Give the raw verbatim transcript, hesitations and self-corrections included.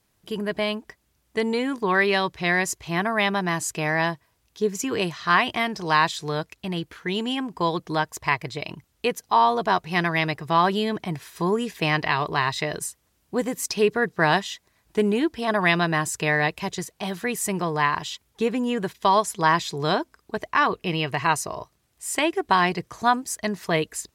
The bank, the new L'Oreal Paris Panorama Mascara gives you a high-end lash look in a premium gold luxe packaging. It's all about panoramic volume and fully fanned-out lashes. With its tapered brush, the new Panorama Mascara catches every single lash, giving you the false lash look without any of the hassle. Say goodbye to clumps and flakes